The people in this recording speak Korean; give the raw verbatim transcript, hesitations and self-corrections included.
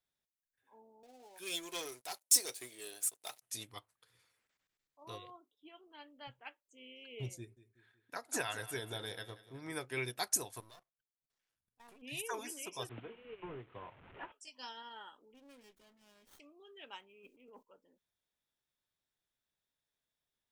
어. 그 이후로는 딱지가 되기로 했어. 딱지 막. 어. 어 기억난다 딱지. 그치. 딱지는 안 했어 옛날에. 약간 국민학교 이럴 때 딱지는 없었나? 아니 비슷한 거 우리는 있었을 것 같은데? 있었지. 그러니까. 딱지가 우리는 예전에 신문을 많이 읽었거든.